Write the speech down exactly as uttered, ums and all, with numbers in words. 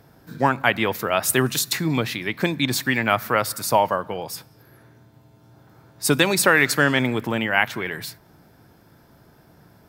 weren't ideal for us. They were just too mushy. They couldn't be discrete enough for us to solve our goals. So then we started experimenting with linear actuators.